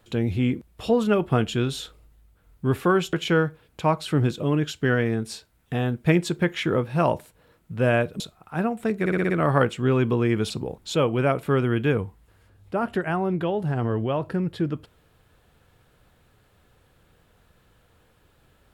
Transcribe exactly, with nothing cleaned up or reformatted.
He pulls no punches, refers to literature, talks from his own experience, and paints a picture of health that I don't think in our hearts really believe is possible. So, without further ado, Doctor Alan Goldhammer, welcome to the...